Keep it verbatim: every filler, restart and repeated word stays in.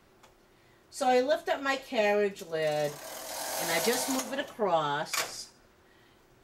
So I lift up my carriage lid and I just move it across,